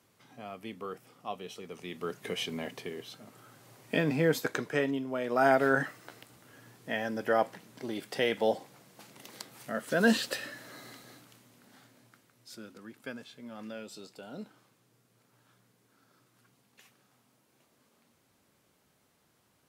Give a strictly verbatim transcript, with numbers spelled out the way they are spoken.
Uh, V-berth, obviously the V-berth cushion there too. So. And here's the companionway ladder and the drop leaf table are finished. So the refinishing on those is done.